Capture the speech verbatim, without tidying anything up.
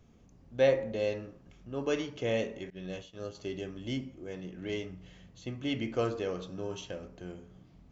Back then nobody cared if the National Stadium leaked when IT rained simply because there was no shelter